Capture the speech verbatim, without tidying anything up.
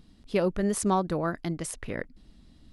He opened the small door and disappeared.